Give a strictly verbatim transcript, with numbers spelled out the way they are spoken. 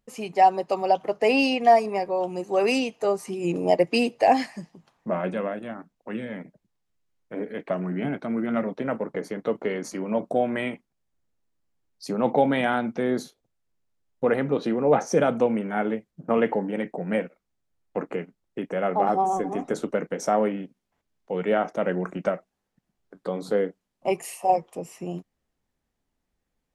Sí, ya me tomo la proteína y me hago mis huevitos y mi arepita. Vaya, vaya. Oye, eh, está muy bien, está muy bien la rutina porque siento que si uno come, si uno come antes, por ejemplo, si uno va a hacer abdominales, no le conviene comer porque literal vas a Ajá, sentirte súper pesado y podría hasta regurgitar. Entonces, exacto, sí.